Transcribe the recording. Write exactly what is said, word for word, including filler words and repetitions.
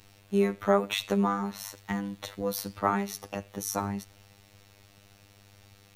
He approached the mass and was surprised at the size.